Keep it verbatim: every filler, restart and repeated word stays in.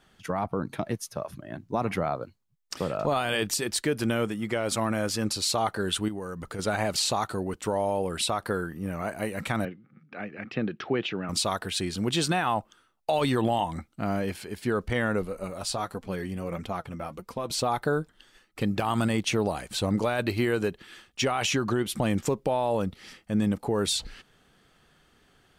dropper, and it's tough, man. A lot of driving. But, uh, well, it's it's good to know that you guys aren't as into soccer as we were, because I have soccer withdrawal or soccer, you know, I, I kind of, I, I tend to twitch around soccer season, which is now all year long. Uh, if, if you're a parent of a, a soccer player, you know what I'm talking about. But club soccer can dominate your life. So I'm glad to hear that, Josh, your group's playing football. And, and then, of course,